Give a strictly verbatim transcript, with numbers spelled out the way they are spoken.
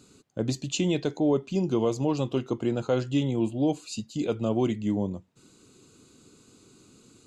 Обеспечение такого пинга возможно только при нахождении узлов в сети одного региона